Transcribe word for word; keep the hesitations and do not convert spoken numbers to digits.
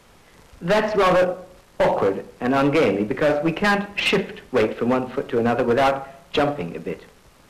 That's rather awkward and ungainly because we can't shift weight from one foot to another without jumping a bit.